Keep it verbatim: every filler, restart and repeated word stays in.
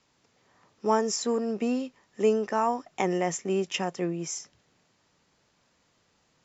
Wan Soon Bee Lin Gao and Leslie Charteris